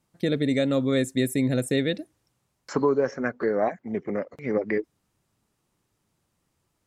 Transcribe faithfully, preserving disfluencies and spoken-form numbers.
කියලා පිළිගන්න ඔබ එස් බී එස් සිංහල සේවයට. සුබ උදෑසනක් වේවා නිපුණ ඒ වගේ